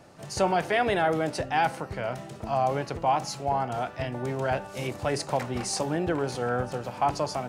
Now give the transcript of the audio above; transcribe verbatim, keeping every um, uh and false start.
So my family and I, we went to Africa. Uh, we went to Botswana, and we were at a place called the Salinda Reserve. There was a hot sauce on a